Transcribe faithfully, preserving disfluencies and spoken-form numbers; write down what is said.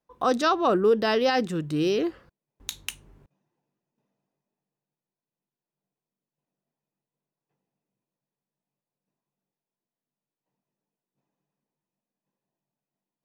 Ọjọ́bọ̀ ló darí àjò dé.